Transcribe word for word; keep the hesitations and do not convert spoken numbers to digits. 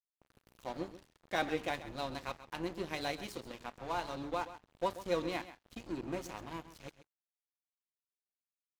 ของการบริการของเรานะครับอันนั้นคือไฮไลท์ที่สุดเลยครับเพราะว่าเรารู้ว่าโฮสเทลเนี่ยที่อื่นไม่สามารถใช้